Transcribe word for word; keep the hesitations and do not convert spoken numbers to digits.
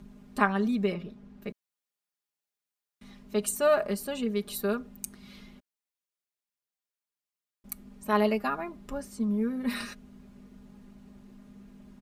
t'en libérer. Fait que, fait que ça, ça j'ai vécu ça. Ça allait quand même pas si mieux.